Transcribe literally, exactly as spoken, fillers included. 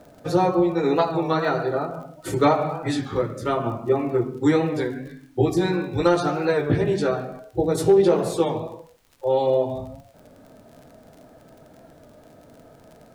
구사하고 있는 음악뿐만이 아니라 국악, 뮤지컬, 드라마, 연극, 무용 등 모든 문화 장르의 팬이자 혹은 소비자로서 어,